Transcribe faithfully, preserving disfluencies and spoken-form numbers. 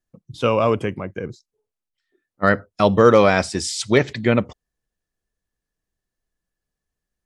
So I would take Mike Davis. All right. Alberto asked, is Swift going to play?